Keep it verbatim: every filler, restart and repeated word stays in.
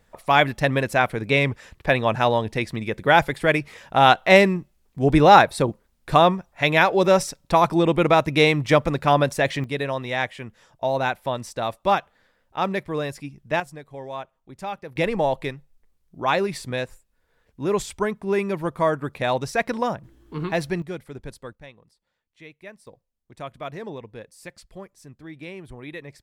five to ten minutes after the game, depending on how long it takes me to get the graphics ready. Uh, and we'll be live. So come hang out with us, talk a little bit about the game, jump in the comment section, get in on the action, all that fun stuff. But I'm Nick Berlansky. That's Nick Horwat. We talked Evgeny Malkin, Riley Smith, little sprinkling of Rickard Rakell. The second line mm-hmm. has been good for the Pittsburgh Penguins. Jake Guentzel, we talked about him a little bit. Six points in three games when we didn't expect